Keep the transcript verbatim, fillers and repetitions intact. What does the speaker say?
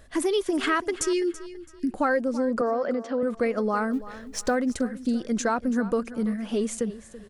Has anything happened to you? Inquired the little girl in a tone of great alarm, starting to her feet and dropping her book in her haste and